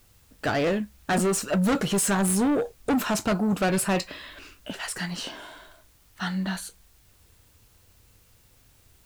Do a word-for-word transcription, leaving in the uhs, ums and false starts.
geil. Also es wirklich, es war so unfassbar gut, weil das halt, ich weiß gar nicht, wann das